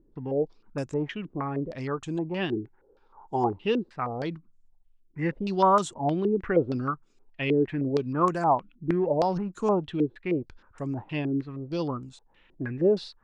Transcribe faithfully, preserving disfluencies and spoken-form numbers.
that they should find Ayrton again. On his side, if he was only a prisoner, Ayrton would no doubt do all he could to escape from the hands of the villains, and this